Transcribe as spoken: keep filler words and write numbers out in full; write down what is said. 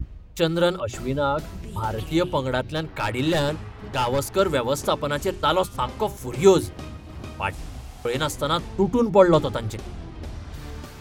चंद्रन अश्विनाक भारतीय पंगडांतल्यान काडिल्ल्यान गावस्कर वेवस्थापनाचेर जालो सामको फुर्योज. फाटीं पळयनासतना तुटून पडलो तो तांचे